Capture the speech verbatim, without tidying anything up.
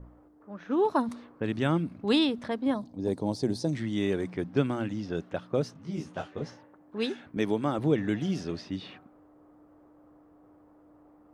Bonjour. Vous allez bien? Oui, très bien. Vous avez commencé le cinq juillet avec deux mains lisent Tarkos, disent Tarkos, Oui. mais vos mains à vous, elles le lisent aussi.